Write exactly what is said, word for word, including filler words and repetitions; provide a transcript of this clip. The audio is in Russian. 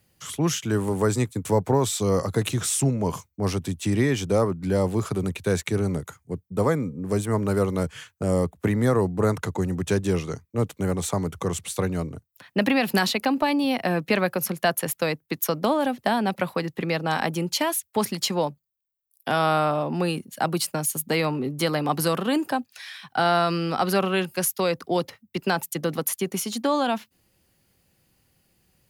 Слушатели, возникнет вопрос, о каких суммах может идти речь, да, для выхода на китайский рынок. Вот давай возьмем, наверное, к примеру, бренд какой-нибудь одежды. Ну, это, наверное, самое такое распространенное. Например, в нашей компании первая консультация стоит пятьсот долларов, да, она проходит примерно один час, после чего мы обычно создаем, делаем обзор рынка. Обзор рынка стоит от пятнадцати до двадцати тысяч долларов.